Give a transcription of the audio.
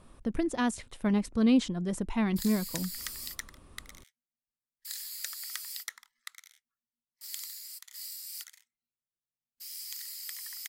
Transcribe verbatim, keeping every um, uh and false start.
The prince asked for an explanation of this apparent miracle.